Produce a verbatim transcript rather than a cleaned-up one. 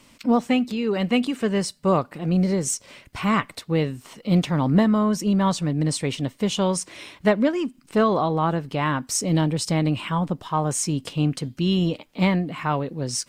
Well, thank you. And thank you for this book. I mean, it is packed with internal memos, emails from administration officials that really fill a lot of gaps in understanding how the policy came to be and how it was